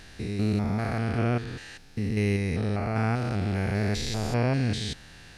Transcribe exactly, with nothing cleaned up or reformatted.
Ilana, Ilana,